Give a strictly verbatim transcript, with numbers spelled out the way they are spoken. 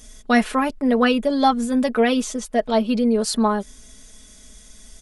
Why frighten away the loves and the graces that lie hid in your smile?